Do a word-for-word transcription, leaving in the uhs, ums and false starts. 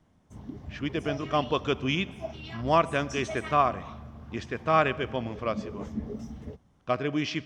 Și uite, pentru că am păcătuit, moartea încă este tare. Este tare pe pământ, fraților. Că a trebuit și